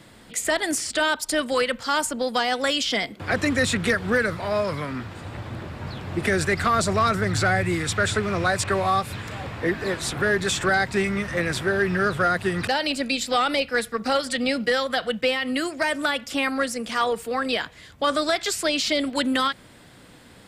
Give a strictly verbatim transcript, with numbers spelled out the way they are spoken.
Sudden stops to avoid a possible violation. I think they should get rid of all of them because they cause a lot of anxiety, especially when the lights go off. It, it's very distracting and it's very nerve-wracking. The Huntington Beach lawmakers proposed a new bill that would ban new red light cameras in California, while the legislation would not